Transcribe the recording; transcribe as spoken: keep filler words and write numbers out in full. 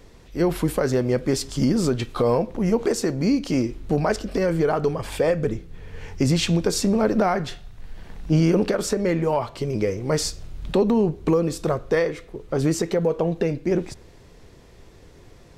Eu fui fazer a minha pesquisa de campo e eu percebi que, por mais que tenha virado uma febre, existe muita similaridade. E eu não quero ser melhor que ninguém, mas todo plano estratégico, às vezes você quer botar um tempero que